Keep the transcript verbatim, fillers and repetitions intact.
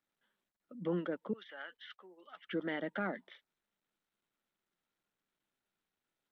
Bungakuza School of Dramatic Arts.